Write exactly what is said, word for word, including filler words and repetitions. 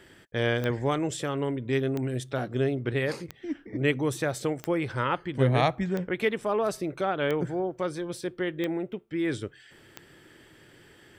É, eu vou anunciar o nome dele no meu Instagram em breve. Negociação foi rápida. Foi né? rápida. Porque ele falou assim, cara, eu vou fazer você perder muito peso.